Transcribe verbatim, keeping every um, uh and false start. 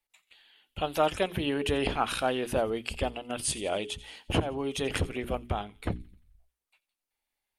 Pan ddarganfuwyd eu hachau Iddewig gan y Natsïaid, rhewwyd ei chyfrifon banc.